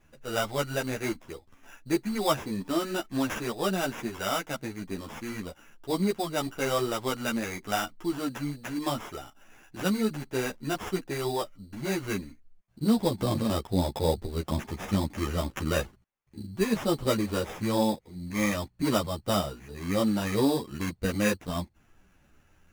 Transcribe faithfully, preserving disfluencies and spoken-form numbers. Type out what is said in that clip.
la voix de l'Amérique. Depuis Washington, moi c'est Ronald César qui a invité nous suivre. Premier programme créole La Voix de l'Amérique là, pour jeudi dimanche là. Amis auditeurs, nous souhaitons bienvenue. Nous comptons dans la cour encore pour reconstruction qui est gentil. Décentralisation gagne en pile avantage. Yon na yo lui permettre